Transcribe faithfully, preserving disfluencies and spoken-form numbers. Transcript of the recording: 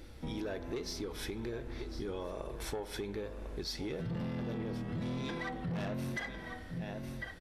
E like this, your finger, your forefinger is here, and then you have E, F, F.